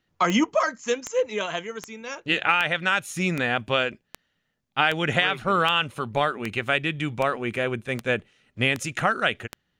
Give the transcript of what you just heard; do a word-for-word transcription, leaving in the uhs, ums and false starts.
Are you Bart Simpson? You know, have you ever seen that? Yeah, I have not seen that, but I would have her on for Bart Week. If I did do Bart Week, I would think that Nancy Cartwright could.